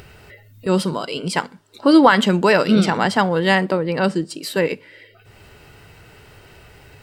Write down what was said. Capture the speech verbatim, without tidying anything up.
有什么影响，或是完全不会有影响吧、嗯、像我现在都已经二十几岁，